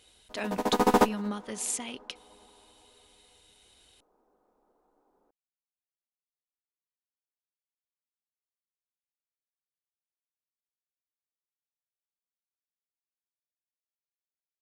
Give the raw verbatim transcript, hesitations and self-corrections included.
Don't, for your mother's sake.